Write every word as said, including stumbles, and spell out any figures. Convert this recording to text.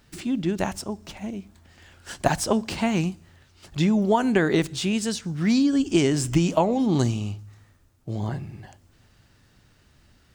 If you do, that's okay. That's okay. Do you wonder if Jesus really is the only one?